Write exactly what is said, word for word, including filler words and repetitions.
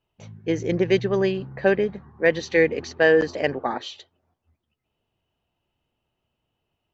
is individually coded, registered, exposed, and washed.